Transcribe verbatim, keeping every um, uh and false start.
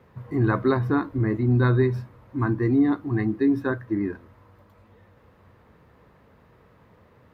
En la plaza Merindades mantenía una intensa actividad.